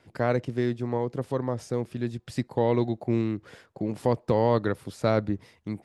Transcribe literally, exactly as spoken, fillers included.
Um cara que veio de uma outra formação, filho de psicólogo com, com fotógrafo, sabe?